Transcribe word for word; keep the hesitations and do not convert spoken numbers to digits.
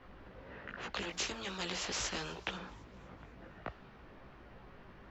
включи мне малефисенту